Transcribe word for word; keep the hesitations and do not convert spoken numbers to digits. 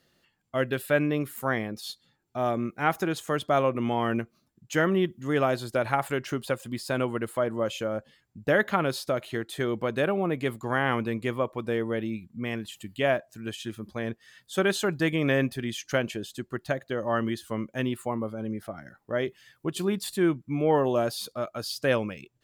are defending France. Um, after this first Battle of the Marne, Germany realizes that half of their troops have to be sent over to fight Russia. They're kind of stuck here too, but they don't want to give ground and give up what they already managed to get through the Schlieffen Plan. So they start digging into these trenches to protect their armies from any form of enemy fire, right? Which leads to more or less a, a stalemate.